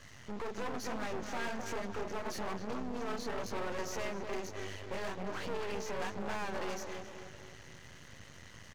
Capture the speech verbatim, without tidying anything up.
Encontramos en la infancia, encontramos en los niños, en los adolescentes, en las mujeres, en las madres.